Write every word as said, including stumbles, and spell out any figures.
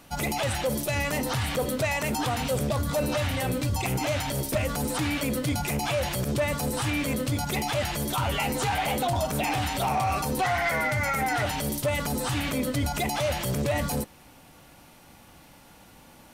Che sto bene, sto bene quando sto con le mie amiche e pezzi di picche e pezzi di picche e collezione tutte, tutte pezzi di picche e pezzi